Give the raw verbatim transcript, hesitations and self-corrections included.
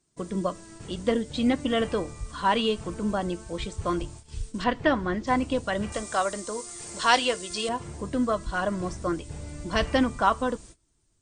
కుటుంబం. ఇద్దరు చిన్న పిల్లలతో భార్యే కుటుంబాన్ని పోషిస్తోంది. భర్త మంచానికే పరిమితం కావడంతో భార్య విజయ కుటుంబ భారం మోస్తోంది. భర్తను కాపాడు